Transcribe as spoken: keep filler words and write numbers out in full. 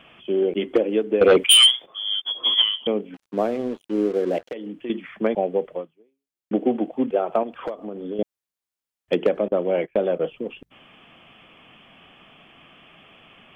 sur les périodes de régulation du chemin, sur la qualité du chemin qu'on va produire. Beaucoup, beaucoup d'ententes qu'il faut harmoniser, être capable d'avoir accès à la ressource.